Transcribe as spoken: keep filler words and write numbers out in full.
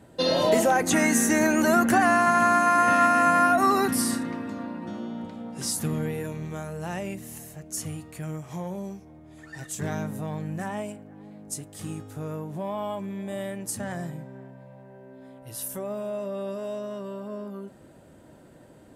It's like chasing the clouds. The story of my life. I take her home. I drive all night to keep her warm, and time is frozen.